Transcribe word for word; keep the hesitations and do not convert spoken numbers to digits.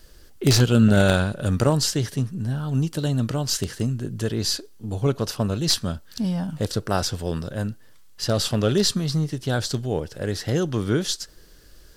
Is er een, uh, een brandstichting? Nou, niet alleen een brandstichting. D- er is behoorlijk wat vandalisme ja. heeft er plaatsgevonden. En zelfs vandalisme is niet het juiste woord. Er is heel bewust